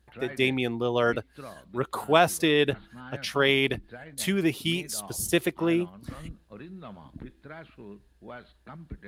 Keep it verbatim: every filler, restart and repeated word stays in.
that Damian Lillard requested a trade to the Heat specifically.